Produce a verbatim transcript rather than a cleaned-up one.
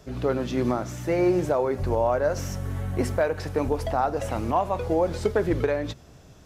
Em torno de umas seis a oito horas. Espero que você tenha gostado dessa nova cor super vibrante.